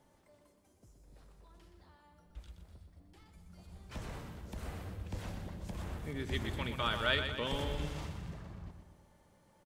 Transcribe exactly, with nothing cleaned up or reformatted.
I think this is E P twenty-five, right? Boom.